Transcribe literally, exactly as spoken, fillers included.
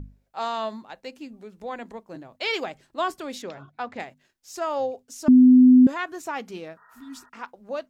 Um, I think he was born in Brooklyn, though. Anyway, long story short. Okay, so so you have this idea. First, how, what